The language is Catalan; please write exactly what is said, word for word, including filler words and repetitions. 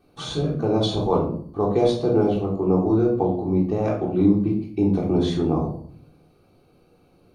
Rússia quedà segon, però aquesta no és reconeguda pel Comitè Olímpic Internacional.